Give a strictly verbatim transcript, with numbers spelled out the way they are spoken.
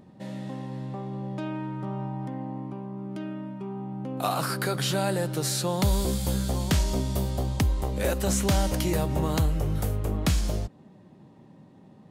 Ах, как жаль, это сон, это сладкий обман.